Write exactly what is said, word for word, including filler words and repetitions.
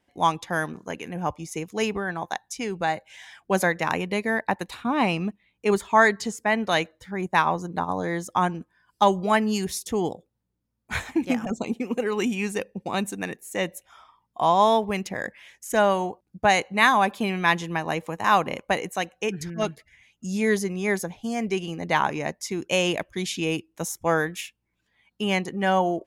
long term, like it'll help you save labor and all that too, but was our Dahlia digger. At the time, it was hard to spend like three thousand dollars on a one-use tool. Yeah. It's like you literally use it once and then it sits all winter. So, but now I can't even imagine my life without it. But it's like it mm-hmm. took years and years of hand digging the Dahlia to A, appreciate the splurge and know